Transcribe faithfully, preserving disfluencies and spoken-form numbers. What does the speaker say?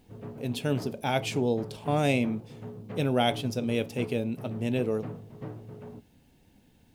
In terms of actual time, interactions that may have taken a minute or